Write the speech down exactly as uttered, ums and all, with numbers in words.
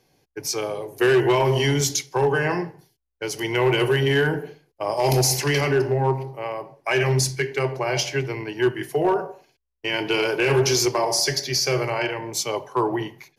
It's a very well-used program, as we note every year. Uh, almost three hundred more uh, items picked up last year than the year before, and uh, it averages about sixty-seven items uh, per week.